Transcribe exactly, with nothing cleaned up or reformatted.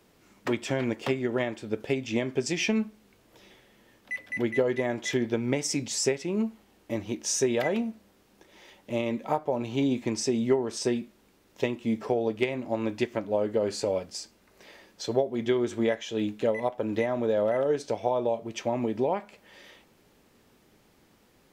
We turn the key around to the P G M position. We go down to the message setting and hit C A. And up on here you can see your receipt, thank you, call again on the different logo sides. So what we do is we actually go up and down with our arrows to highlight which one we'd like.